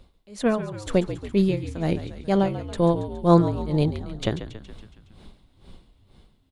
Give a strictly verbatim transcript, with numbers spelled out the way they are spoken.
Israel was twenty-three years of age, yellow, tall, well-made and intelligent.